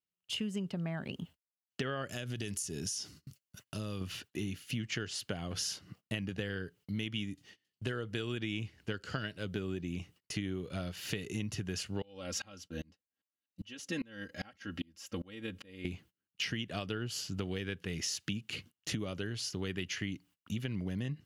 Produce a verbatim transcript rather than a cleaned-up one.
choosing to marry. There are evidences of a future spouse and their maybe their ability, their current ability to uh, fit into this role as husband, just in their attributes, the way that they treat others, the way that they speak to others, the way they treat even women.